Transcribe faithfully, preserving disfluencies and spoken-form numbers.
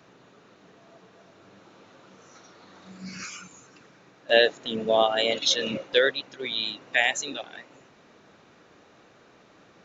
fifteen Y engine thirty-three passing by.